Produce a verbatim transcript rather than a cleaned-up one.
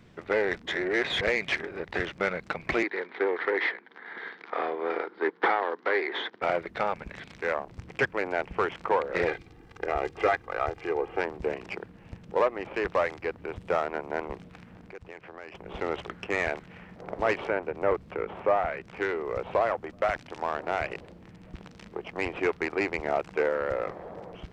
A very serious danger that there's been a complete infiltration of uh, the power base by the communists. Yeah, particularly in that first core. Yeah. Yeah, exactly. I feel the same danger. Well, let me see if I can get this done and then get the information as soon as we can. I might send a note to Cy, too. Uh, Cy will be back tomorrow night, which means he'll be leaving out there uh,